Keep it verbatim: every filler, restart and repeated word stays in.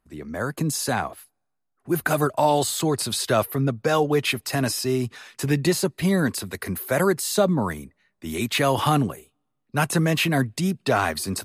the American South. We've covered all sorts of stuff from the Bell Witch of Tennessee to the disappearance of the Confederate submarine, the H L Hunley, not to mention our deep dives into